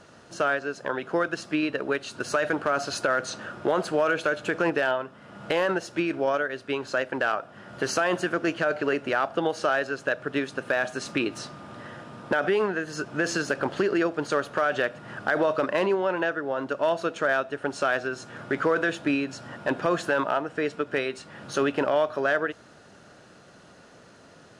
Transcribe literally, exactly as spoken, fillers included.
sizes and record the speed at which the siphon process starts once water starts trickling down and the speed water is being siphoned out to scientifically calculate the optimal sizes that produce the fastest speeds. Now, being that this, this is a completely open source project, I welcome anyone and everyone to also try out different sizes, record their speeds, and post them on the Facebook page so we can all collaborate.